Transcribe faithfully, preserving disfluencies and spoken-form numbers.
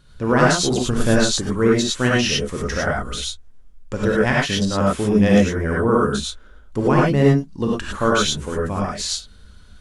The rascals professed the greatest friendship for the trappers, but their actions not fully measuring their words, the white men looked to Carson for advice.